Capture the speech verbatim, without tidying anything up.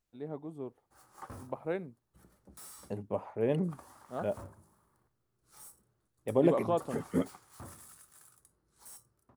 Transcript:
ليها جزر. البحرين. البحرين. ها؟ لا يا بقول لك يبقى قطر.